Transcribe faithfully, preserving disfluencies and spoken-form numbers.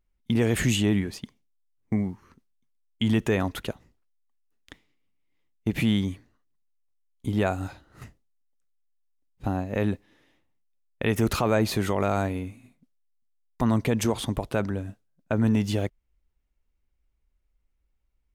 il est réfugié lui aussi. Ou il était en tout cas. Et puis, il y a... Enfin, elle... Elle était au travail ce jour-là et pendant quatre jours, son portable a mené direct.